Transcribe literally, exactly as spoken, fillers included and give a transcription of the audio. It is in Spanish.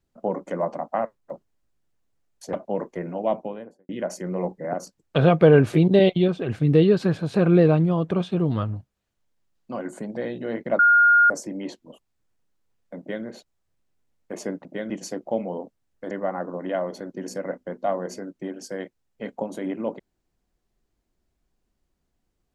porque lo atraparon, o sea, porque no va a poder seguir haciendo lo que hace. O sea, pero el fin de ellos, el fin de ellos es hacerle daño a otro ser humano. No, el fin de ellos es gratificarse a sí mismos, ¿entiendes? Es sentirse cómodo, es vanagloriado, es sentirse respetado, es sentirse, es conseguir lo que